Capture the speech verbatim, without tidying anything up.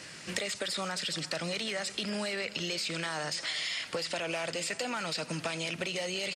Tres personas resultaron heridas y nueve lesionadas. Pues para hablar de este tema nos acompaña el brigadier